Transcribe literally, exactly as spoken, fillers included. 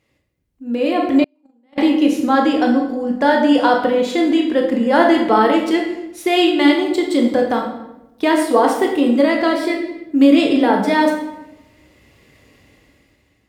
में अपने खूनै दी किस्मा दी अनुकूलता दी आप्रेशन दी प्रक्रिया दे बारे च स्हेई मैह्नें च चिंतत आं। क्या सोआस्थ केंदरै कश मेरे इलाजै आस्तै